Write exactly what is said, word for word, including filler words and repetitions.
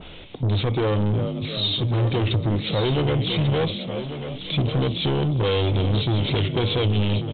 Und das hat ja, das bringt, glaube ich, der Polizei immer ganz viel was, die Information, weil dann wissen sie vielleicht besser, wie